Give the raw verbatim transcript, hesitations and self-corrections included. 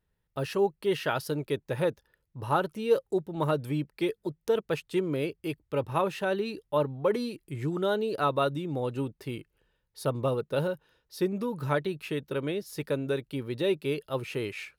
अशोक के शासन के तहत भारतीय उपमहाद्वीप के उत्तर पश्चिम में एक प्रभावशाली और बड़ी यूनानी आबादी मौजूद थी, संभवतः सिंधु घाटी क्षेत्र में सिकंदर की विजय के अवशेष।